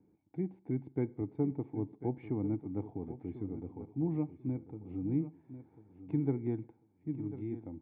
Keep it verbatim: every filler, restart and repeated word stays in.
тридцать-тридцать пять процентов от общего нетто-дохода. То есть это доход мужа, нетто, жены, киндергельд и другие там